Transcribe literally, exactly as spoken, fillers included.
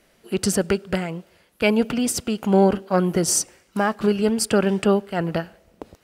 it is a big bang. Can you please speak more on this? Mark Williams, Toronto, Canada.